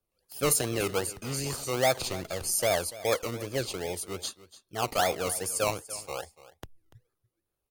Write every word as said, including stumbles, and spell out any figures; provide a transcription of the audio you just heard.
This enables easy selection of cells or individuals which knockout was successful.